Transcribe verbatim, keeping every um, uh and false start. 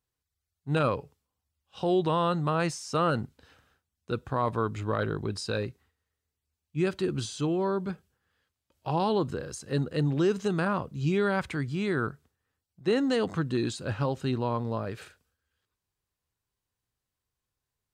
No, hold on, my son, the Proverbs writer would say. You have to absorb all of this and, and live them out year after year. Then they'll produce a healthy, long life.